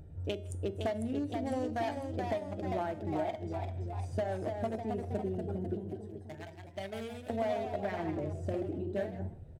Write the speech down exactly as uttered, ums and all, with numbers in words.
It's, it's unusual that they haven't arrived yet, so apologies for the inconvenience with that. There is a way around this so that you don't have